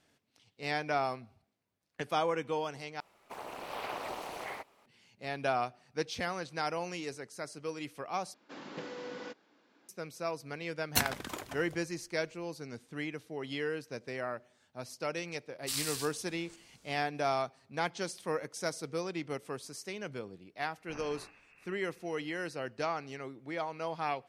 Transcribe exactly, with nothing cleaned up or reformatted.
And um, if I were to go and hang out, and uh, the challenge not only is accessibility for us themselves, many of them have very busy schedules in the three to four years that they are uh, studying at, the, at university, and uh, not just for accessibility, but for sustainability. After those three or four years are done, you know, we all know how